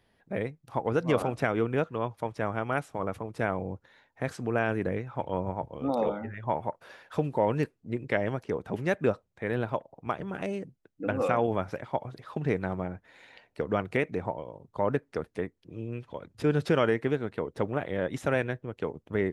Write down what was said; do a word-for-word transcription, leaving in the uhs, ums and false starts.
Đấy, họ có rất Đúng nhiều rồi, phong trào yêu nước đúng không, phong trào Hamas hoặc là phong trào Hezbollah gì đấy, họ họ đúng kiểu rồi, như thế, họ họ không có những những cái mà kiểu thống nhất được, thế nên là họ mãi mãi đúng đằng rồi, sau, và sẽ họ sẽ không thể nào mà kiểu đoàn kết để họ có được kiểu cái ừm, họ chưa chưa nói đến cái việc là kiểu chống lại ờ, Israel đấy, nhưng mà kiểu về